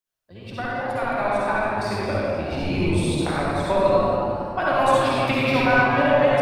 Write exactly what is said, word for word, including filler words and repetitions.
A gente vai contratar os caras que você vai pedir, os caras da escola, mas no nosso time tem que jogar